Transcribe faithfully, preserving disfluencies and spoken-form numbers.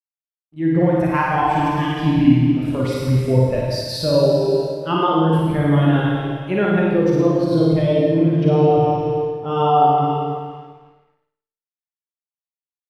you're going to have options at Q B the first three, four picks. So I'm not worried for Carolina. Interim head coach Wilkes is okay, doing his job. Um,